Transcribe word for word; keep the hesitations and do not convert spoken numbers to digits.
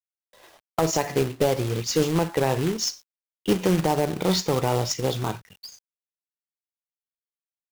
El Sacre Imperi i els seus marcgravis intentaven restaurar les seves marques.